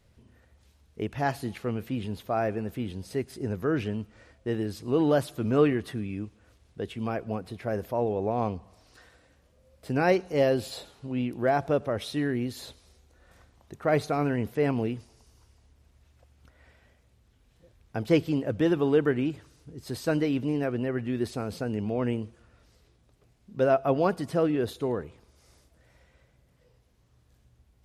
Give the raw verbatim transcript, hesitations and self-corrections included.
a passage from Ephesians five and Ephesians six in the version that is a little less familiar to you, but you might want to try to follow along. Tonight, as we wrap up our series, The Christ-Honoring Family, I'm taking a bit of a liberty. It's a Sunday evening. I would never do this on a Sunday morning. But I, I want to tell you a story.